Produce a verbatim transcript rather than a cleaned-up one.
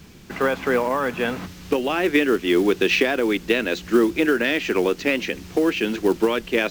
Terrestrial origin. The live interview with the shadowy dentist drew international attention. Portions were broadcast